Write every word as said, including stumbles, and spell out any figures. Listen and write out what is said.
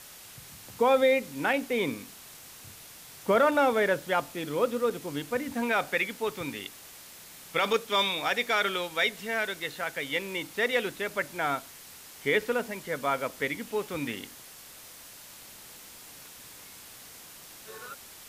Covid nineteen corona virus వ్యాప్తి రోజు రోజుకు విపరీతంగా పెరిగిపోతుంది. ప్రభుత్వం, అధికారులు, వైద్య ఆరోగ్య శాఖ ఎన్ని చర్యలు చేపట్టినా కేసుల సంఖ్య బాగా పెరిగిపోతుంది.